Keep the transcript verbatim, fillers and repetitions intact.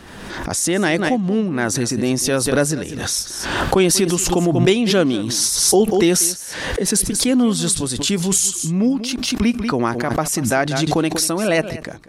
A cena é comum nas residências brasileiras. Conhecidos como benjamins ou T's, esses pequenos dispositivos multiplicam a capacidade de conexão elétrica.